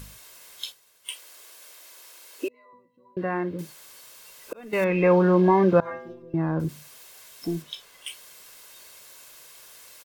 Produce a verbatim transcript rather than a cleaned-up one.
Lewru jundandu ɗo nder lewru maundu ha duniyaru.